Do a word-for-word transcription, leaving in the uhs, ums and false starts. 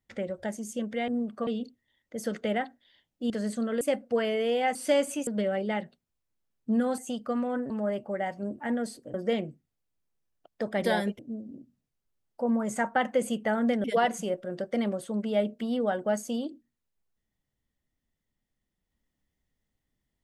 soltero, casi siempre hay un COVID de soltera, y entonces uno le se puede hacer si se ve bailar, no así como, como decorar a nos, nos den. Tocaría Ya, como esa partecita donde no entiendo. jugar, si de pronto tenemos un V I P o algo así,